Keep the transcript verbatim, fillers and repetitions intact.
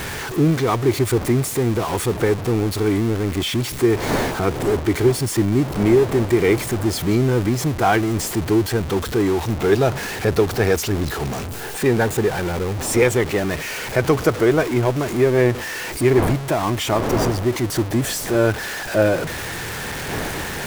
Unglaubliche Verdienste in der Aufarbeitung unserer jüngeren Geschichte hat, begrüßen Sie mit mir den Direktor des Wiener Wiesenthal-Instituts, Herrn Doktor Jochen Böhler. Herr Doktor, herzlich willkommen. Vielen Dank für die Einladung. Sehr, sehr gerne. Herr Doktor Böhler, ich habe mir Ihre, Ihre Vita angeschaut, das ist wirklich zutiefst äh,